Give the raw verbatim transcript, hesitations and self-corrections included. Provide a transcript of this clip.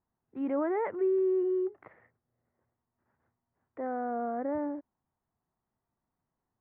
You know what that means? Da-da.